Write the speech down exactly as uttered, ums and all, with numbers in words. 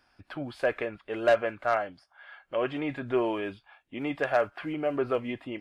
two seconds eleven times. Now what you need to do is you need to have three members of your team